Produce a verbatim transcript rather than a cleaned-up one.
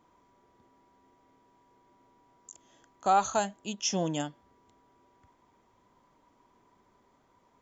каха и чуня